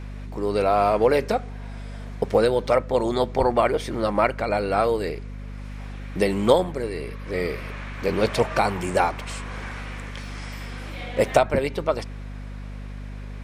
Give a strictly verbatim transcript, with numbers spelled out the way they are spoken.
Cruz de la boleta, o puede votar por uno o por varios sin una marca al lado de, del nombre de, de, de nuestros candidatos. Está previsto para que